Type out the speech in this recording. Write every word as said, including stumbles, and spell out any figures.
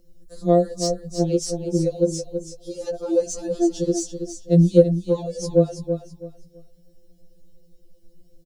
Hearts, voice, wheels, he had always had edges, and yet he always was.